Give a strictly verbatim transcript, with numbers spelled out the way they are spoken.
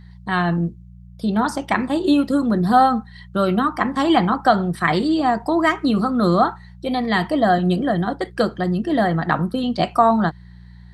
à, thì nó sẽ cảm thấy yêu thương mình hơn, rồi nó cảm thấy là nó cần phải à, cố gắng nhiều hơn nữa. Cho nên là cái lời những lời nói tích cực là những cái lời mà động viên trẻ con là